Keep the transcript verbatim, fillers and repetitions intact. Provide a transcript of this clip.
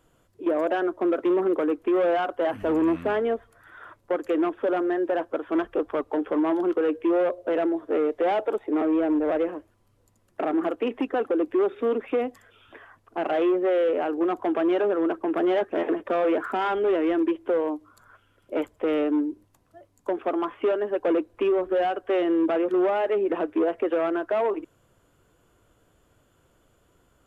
y ahora nos convertimos en colectivo de arte hace algunos años, porque no solamente las personas que conformamos el colectivo éramos de teatro, sino habían de varias ramas artísticas. El colectivo surge a raíz de algunos compañeros y algunas compañeras que habían estado viajando y habían visto este, conformaciones de colectivos de arte en varios lugares y las actividades que llevaban a cabo.